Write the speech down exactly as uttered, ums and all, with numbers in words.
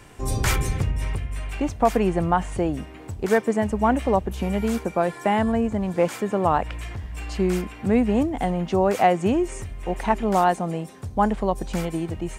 This property is a must-see. It represents a wonderful opportunity for both families and investors alike to move in and enjoy as is, or capitalise on the wonderful opportunity that this